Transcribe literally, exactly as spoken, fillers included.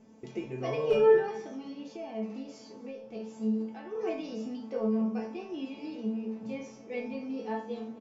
But then you know those Malaysia have this red taxi, I don't know whether it's meter or not, but then usually if you just randomly ask them